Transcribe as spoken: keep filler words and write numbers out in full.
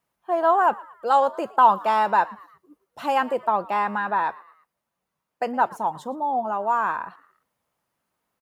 เฮ้ย แล้วแบบเราติดต่อแกแบบ พยายามติดต่อแกมาแบบ เป็นแบบ สอง ชั่วโมงแล้วอะ